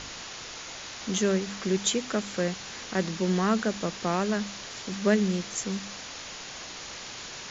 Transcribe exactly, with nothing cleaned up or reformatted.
джой включи кафе от бумага попала в больницу